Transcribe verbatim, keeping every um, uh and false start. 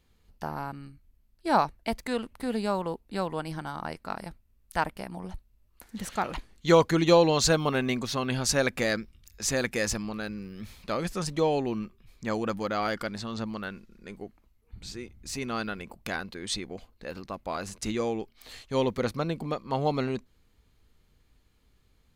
Mutta, joo, että kyllä, kyllä joulu, joulu on ihanaa aikaa ja tärkeä mulle. Mites Kalle? Joo, kyllä joulu on semmoinen, niin kuin se on ihan selkeä, selkeä semmoinen, tai oikeastaan se joulun ja uuden vuoden aika, niin se on semmoinen, niin kuin, si, siinä aina niin kuin kääntyy sivu tietyllä tapaa. Ja sitten se joulu, joulupyrässä, mä, niin kuin, mä, mä huomannut nyt